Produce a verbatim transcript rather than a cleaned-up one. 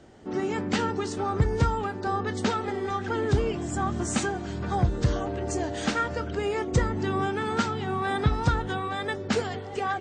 Be a congresswoman or a garbage woman or police officer or carpenter. I could be a doctor and a lawyer and a mother and a good guy.